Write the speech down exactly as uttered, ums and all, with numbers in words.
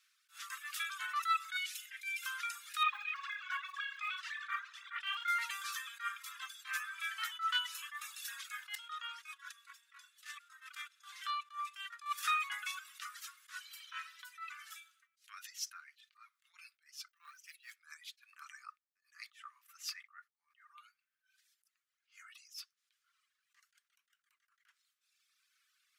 Stage, I wouldn't be surprised if you've managed to nut out the nature of the secret on your own. Here it is.